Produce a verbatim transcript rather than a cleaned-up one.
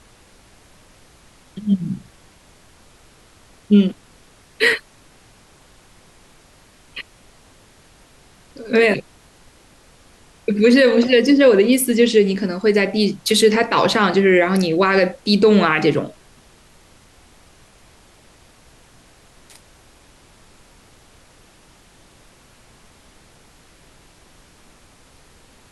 嗯嗯，对，不是不是，就是我的意思就是你可能会在地，就是它岛上，就是然后你挖个地洞啊这种。